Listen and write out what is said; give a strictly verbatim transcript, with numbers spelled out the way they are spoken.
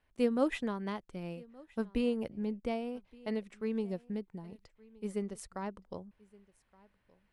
The emotion on that day, of being at midday and of dreaming of midnight, is indescribable.